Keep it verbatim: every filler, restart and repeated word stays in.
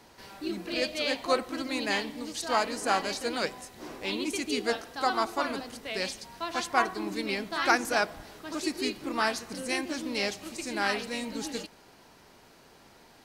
E o preto é a cor predominante no vestuário usado esta noite. A iniciativa, que toma a forma de protesto, faz parte do movimento Time's Up, constituído por mais de trezentas mulheres profissionais da indústria.